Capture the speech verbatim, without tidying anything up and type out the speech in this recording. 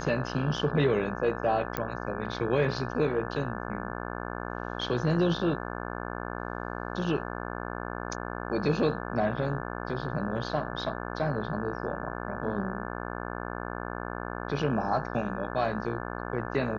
前听说有人在家装小电视，我也是特别震惊。首先就是就是，我就说男生就是很多上上站着上厕所嘛，然后就是马桶的话，你就会见的